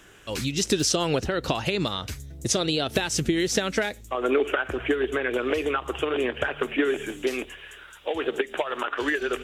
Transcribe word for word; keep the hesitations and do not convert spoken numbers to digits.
Oh, you just did a song with her called Hey Ma. It's on the uh, Fast and Furious soundtrack. Oh, the new Fast and Furious, man, it's an amazing opportunity, and Fast and Furious has been always a big part of my career. They're the